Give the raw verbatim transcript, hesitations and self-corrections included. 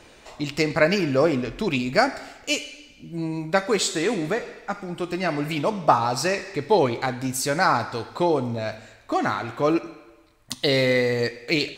il Tempranillo e il Turiga, e mh, da queste uve appunto otteniamo il vino base, che poi addizionato con, con alcol eh, e